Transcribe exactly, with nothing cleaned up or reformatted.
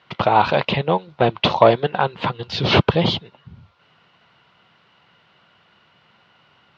Spracherkennung beim Träumen anfangen zu sprechen.